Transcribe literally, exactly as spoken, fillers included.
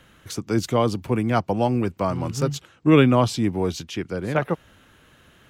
that these guys are putting up along with Beaumont's. Mm-hmm. That's really nice of you boys to chip that in. Sacri-